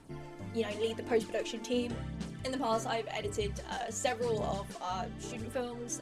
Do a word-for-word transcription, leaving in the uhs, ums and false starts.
you know, lead the post-production team. In the past, I've edited uh, several of our student films